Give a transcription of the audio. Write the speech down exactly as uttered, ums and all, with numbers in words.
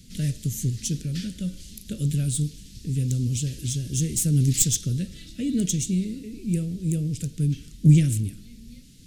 tak jak tu furczy, prawda, to, to od razu wiadomo, że, że, że stanowi przeszkodę, a jednocześnie ją, ją, że tak powiem, ujawnia.